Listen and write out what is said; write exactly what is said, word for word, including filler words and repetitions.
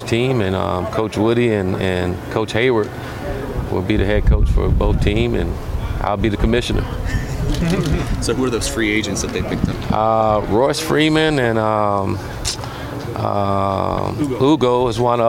team, and um, Coach Woody and, and Coach Hayward will be the head coach for both team, and I'll be the commissioner. So who are those free agents that they picked up? Uh, Royce Freeman and um, uh, Hugo. Hugo is one of